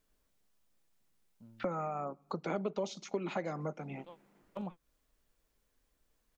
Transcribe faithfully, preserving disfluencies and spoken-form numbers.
فكنت بحب التوسط في كل حاجه عامه يعني.